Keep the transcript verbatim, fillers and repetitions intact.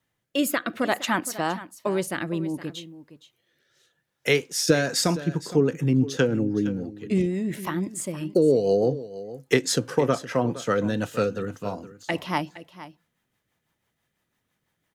Is that a product transfer or is that a remortgage? It's uh, some people call it an internal remortgage. Ooh, fancy. Or it's a product transfer and then a further advance. Okay. Okay.